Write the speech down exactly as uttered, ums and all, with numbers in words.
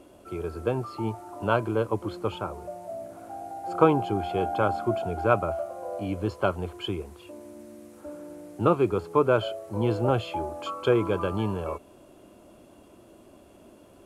rezydencji nagle opustoszały. Skończył się czas hucznych zabaw i wystawnych przyjęć. Nowy gospodarz nie znosił czczej gadaniny o